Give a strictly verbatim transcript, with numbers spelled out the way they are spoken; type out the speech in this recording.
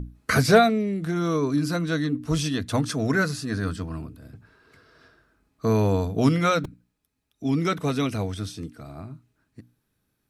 가장 그 인상적인 보시기에 정치 오래 하셨으니까 여쭤보는 건데, 어, 온갖, 온갖 과정을 다 오셨으니까